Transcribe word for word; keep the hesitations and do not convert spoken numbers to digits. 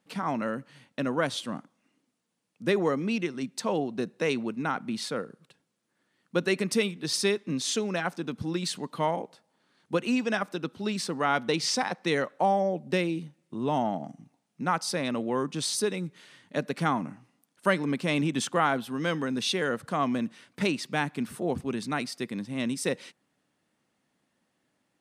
counter in a restaurant. They were immediately told that they would not be served. But they continued to sit, and soon after the police were called. But even after the police arrived, they sat there all day long, not saying a word, just sitting at the counter. Franklin McCain, he describes remembering the sheriff come and pace back and forth with his nightstick in his hand. He said,